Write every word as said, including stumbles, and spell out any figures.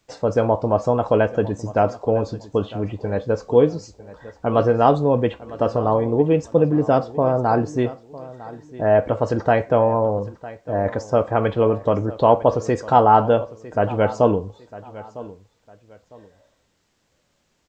fazer uma automação na coleta desses dados com esse dispositivo de internet das coisas, armazenados no ambiente computacional em nuvem e disponibilizados para análise, é, para facilitar então é, que essa ferramenta de laboratório virtual possa ser escalada para diversos alunos.